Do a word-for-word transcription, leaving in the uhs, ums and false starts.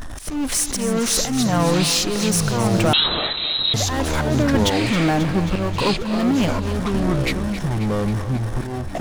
Thief steals and knows she's a scoundrel. I've heard of a gentleman who broke open the mail.